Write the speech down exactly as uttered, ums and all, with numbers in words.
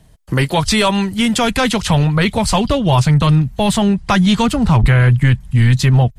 美國之音現在繼續從美國首都華盛頓播送第二個鐘頭嘅粵語節目。